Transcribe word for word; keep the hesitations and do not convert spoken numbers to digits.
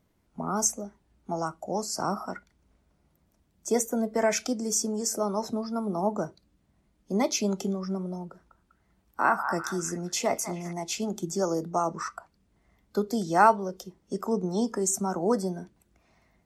масло, молоко, сахар. Теста на пирожки для семьи слонов нужно много, и начинки нужно много. Ах, какие замечательные начинки делает бабушка! Тут и яблоки, и клубника, и смородина.